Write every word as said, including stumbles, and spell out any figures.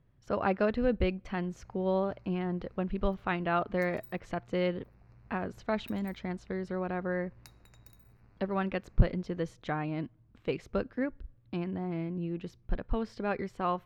So I go to a Big Ten school, and when people find out they're accepted as freshmen or transfers or whatever, everyone gets put into this giant Facebook group, and then you just put a post about yourself